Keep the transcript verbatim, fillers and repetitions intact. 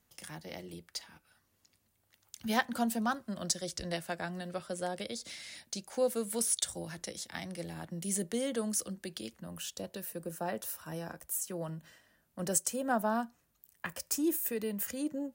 gerade erlebt habe. Wir hatten Konfirmandenunterricht in der vergangenen Woche, sage ich. Die Kurve Wustrow hatte ich eingeladen, diese Bildungs- und Begegnungsstätte für gewaltfreie Aktion. Und das Thema war aktiv für den Frieden